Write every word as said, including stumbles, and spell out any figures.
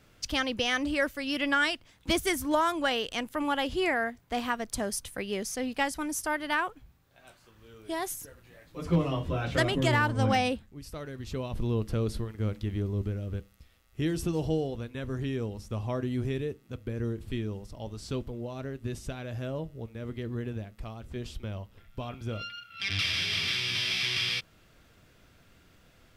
County Band here for you tonight. This is Longway, and from what I hear, they have a toast for you. So you guys want to start it out? Absolutely. Yes? What's going on, Flash? Let me get out of the way. We start every show off with a little toast. We're going to go ahead and give you a little bit of it. Here's to the hole that never heals. The harder you hit it, the better it feels. All the soap and water this side of hell will never get rid of that codfish smell. Bottoms up.